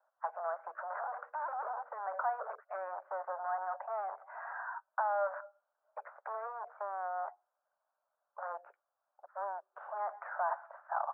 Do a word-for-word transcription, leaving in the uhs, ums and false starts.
I can only speak from my own experience and my clients' experiences as millennial parents, of experiencing, like, we can't trust self.